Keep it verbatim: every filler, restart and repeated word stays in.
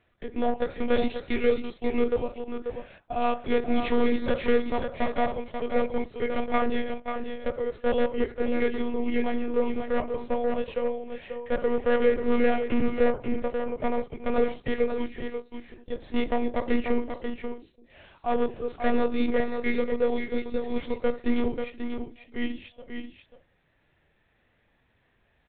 Много человеческих жизней с ним было, а нет ничего не сочетно, шагом, шагом, компания, которая стала никто не родил на внимание, но правда солнечного, который управляет двумя, двумя, двумя, канадские разучили, нет с ней кому покричу, покричу. А вот с Канады и Канады, когда выиграть, слышал, как ты не учишь, ты не учишь, отлично, отлично.